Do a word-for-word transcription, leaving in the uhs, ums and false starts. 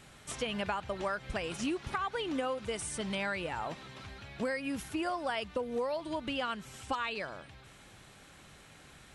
About the workplace. You probably know this scenario where you feel like the world will be on fire